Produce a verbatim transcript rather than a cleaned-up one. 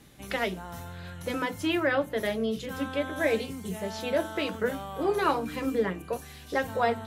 Kyle, the material that I need you to get ready is a sheet of paper, una hoja en blanco, la cual